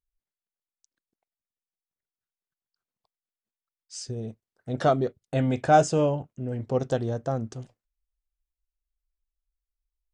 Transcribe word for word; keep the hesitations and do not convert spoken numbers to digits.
Sí. En cambio, en mi caso no importaría tanto.